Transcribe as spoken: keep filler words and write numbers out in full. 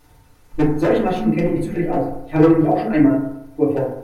Mit solchen Maschinen kenne ich mich zufällig aus. Ich habe nämlich auch schon einmal, fuhr er fort,